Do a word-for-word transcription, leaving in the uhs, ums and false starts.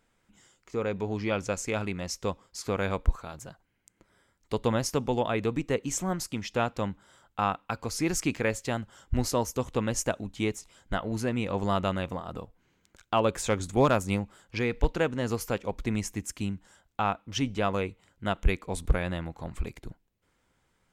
ktoré bohužiaľ zasiahli mesto, z ktorého pochádza. Toto mesto bolo aj dobité islamským štátom a ako sýrsky kresťan musel z tohto mesta utiecť na územie ovládané vládou. Alex však zdôraznil, že je potrebné zostať optimistickým a žiť ďalej napriek ozbrojenému konfliktu.